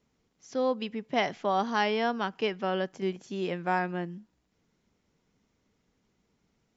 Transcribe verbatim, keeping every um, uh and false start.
so be prepared for a higher market volatility environment